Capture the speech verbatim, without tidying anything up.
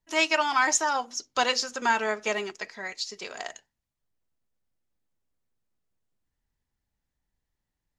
take it on ourselves, but it's just a matter of getting up the courage to do it.